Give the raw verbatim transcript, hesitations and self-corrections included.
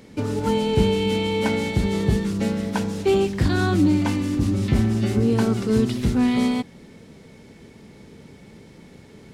We're becoming real good friends.